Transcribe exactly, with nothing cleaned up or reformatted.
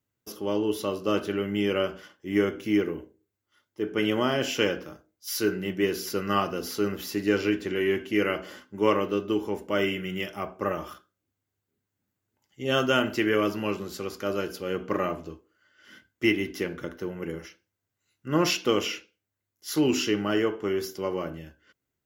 хвалу Создателю мира Йокиру. Ты понимаешь это, сын небес Ценада, сын Вседержителя Йокира, города духов по имени Апрах? Я дам тебе возможность рассказать свою правду перед тем, как ты умрешь. Ну что ж, слушай мое повествование.